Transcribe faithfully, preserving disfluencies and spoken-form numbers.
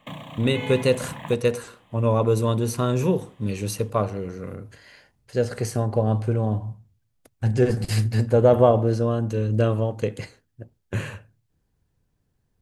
Mais peut-être, peut-être, on aura besoin de ça un jour, mais je sais pas, je, je- peut-être que c'est encore un peu loin de, de- de- d'avoir besoin de- d'inventer.